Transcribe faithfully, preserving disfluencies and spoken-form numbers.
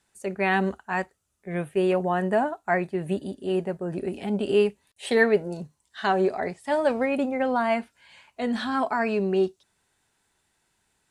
Instagram at Ruvea Wanda, R U V E A W A N D A. Share with me how you are celebrating your life and how are you making